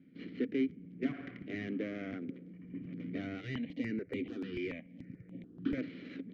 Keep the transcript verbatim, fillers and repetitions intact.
Mississippi. Yeah. And uh, uh, I understand that they have a uh, press